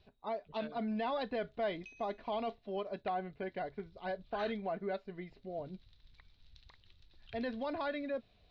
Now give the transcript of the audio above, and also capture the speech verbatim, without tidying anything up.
I, I'm, I'm now at their base, but I can't afford a diamond pickaxe because I'm fighting one who has to respawn. And there's one hiding in a